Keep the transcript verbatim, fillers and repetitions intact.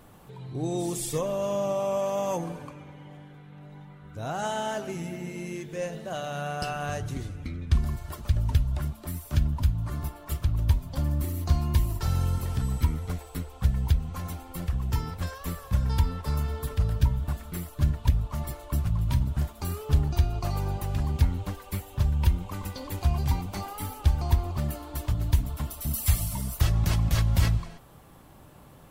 O sol da liberdade